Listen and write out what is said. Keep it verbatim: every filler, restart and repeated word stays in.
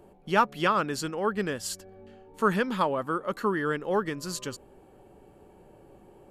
Yap Yan is an organist. For him, however, a career in organs is just